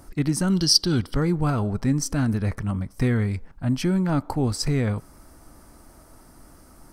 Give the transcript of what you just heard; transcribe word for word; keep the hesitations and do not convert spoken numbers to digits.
It is understood very well within standard economic theory, and during our course here,